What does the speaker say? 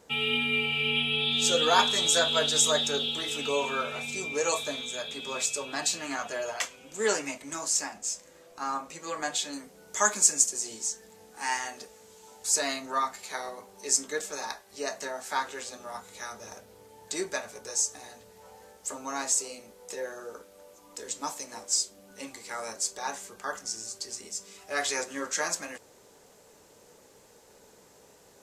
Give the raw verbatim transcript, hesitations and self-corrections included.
So to wrap things up, I'd just like to briefly go over a few little things that people are still mentioning out there that really make no sense. Um, people are mentioning Parkinson's disease and saying raw cacao isn't good for that, yet there are factors in raw cacao that do benefit this, and from what I've seen, there there's nothing that's in cacao that's bad for Parkinson's disease. It actually has neurotransmitters